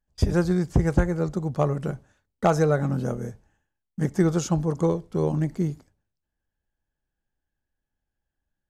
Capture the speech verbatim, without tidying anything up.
সেটা যদি থেকে থাকে তাহলে তো খুব ভালো, এটা কাজে লাগানো যাবে। ব্যক্তিগত সম্পর্ক তো অনেকেই